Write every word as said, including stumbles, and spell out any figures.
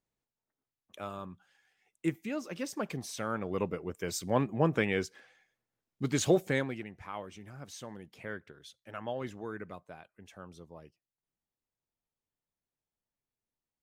Um, it feels, I guess my concern a little bit with this, one, one thing is with this whole family getting powers, you now have so many characters. And I'm always worried about that in terms of like,